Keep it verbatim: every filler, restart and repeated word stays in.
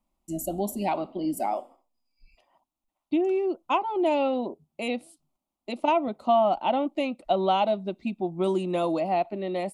And so we'll see how it plays out. Do you, I don't know if, if I recall, I don't think a lot of the people really know what happened in that